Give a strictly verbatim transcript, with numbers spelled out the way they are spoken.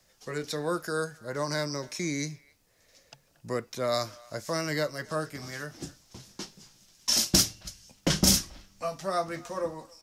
But it's a worker. I don't have no key. But uh, I finally got my parking meter. I'll probably put a